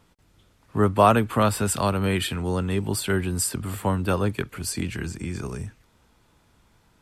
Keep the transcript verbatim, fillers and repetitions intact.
Robotic process automation will enable surgeons to perform delicate procedures easily.